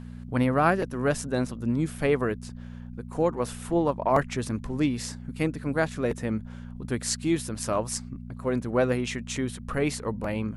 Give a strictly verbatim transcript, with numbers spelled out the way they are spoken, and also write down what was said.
When he arrived at the residence of the new favorite, the court was full of archers and police who came to congratulate him or to excuse themselves, according to whether he should choose to praise or blame